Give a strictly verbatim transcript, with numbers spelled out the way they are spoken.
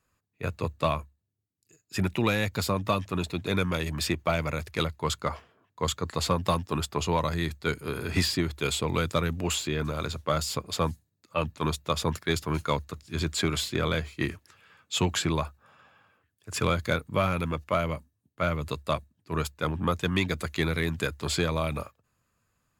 ja tota, sinne tulee ehkä Sant-Antonista nyt enemmän ihmisiä päiväretkellä, koska, koska tota Sant-Antonista on suora hiihty, hissiyhteys ollut, ei tarvitse bussia enää, eli sä pääset Sant-Antonista Sant-Kristofin kautta ja sitten Syrssiin ja Lehjiin suksilla. Että siellä on ehkä vähän enemmän päivä, päivä tota, turistia, mutta mä en tiedä minkä takia ne rinteet on siellä aina